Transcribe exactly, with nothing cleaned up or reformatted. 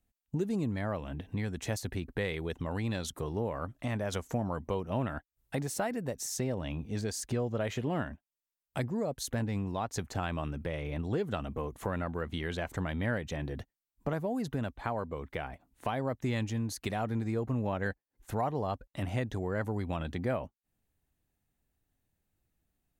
Living in Maryland, near the Chesapeake Bay with marinas galore, and as a former boat owner, I decided that sailing is a skill that I should learn. I grew up spending lots of time on the bay and lived on a boat for a number of years after my marriage ended, but I've always been a powerboat guy. Fire up the engines, get out into the open water, throttle up, and head to wherever we wanted to go.